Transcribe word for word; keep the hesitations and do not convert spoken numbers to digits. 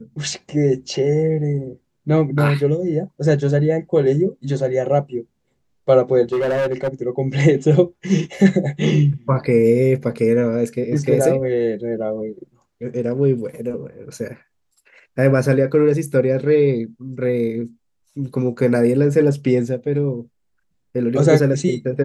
Uy, qué chévere. No, no, Ah, yo lo veía. O sea, yo salía del colegio y yo salía rápido para poder llegar a ver el capítulo completo. ¿para qué? ¿Para qué? No, es que, es Es que que era ese bueno, era bueno. era muy bueno, güey, o sea, además salía con unas historias re, re, como que nadie las- se las piensa, pero el O único que se sea, las sí, piensa